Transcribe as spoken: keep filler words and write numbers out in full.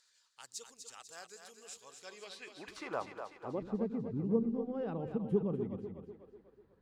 আজ যখন যাতায়াতের জন্য সরকারি বাসে উঠছিলাম, আমার সেটাকে দুর্গন্ধময় আর অসহ্যকর লেগেছে।